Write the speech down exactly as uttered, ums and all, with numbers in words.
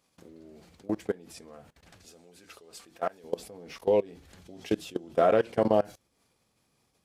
u udžbenicima za muzičko vaspitanje u osnovnoj školi učeći u daraljkama